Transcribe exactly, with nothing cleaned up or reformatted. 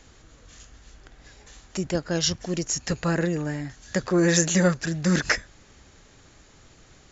ты такая же курица тупорылая такое же злого придурка